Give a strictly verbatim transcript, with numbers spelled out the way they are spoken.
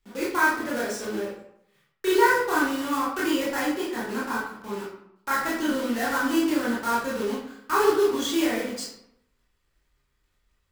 போய் பார்த்துட்டு வர சொன்னாரு. பிலாப்பானியும் அப்படியே பைத்தியக்காரனை பார்க்க போனான். பக்கத்து ரூம்ல வந்தியத்தேவனை பார்த்ததும் அவனுக்கு குஷி ஆயிடுச்சு.